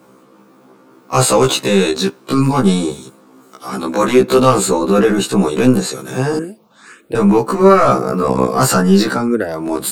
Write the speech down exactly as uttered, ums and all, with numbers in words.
朝起きてじゅっぷんごに、あの、ボリウッドダンスを踊れる人もいるんですよね。でも僕は、あの、朝にじかんぐらいはもうず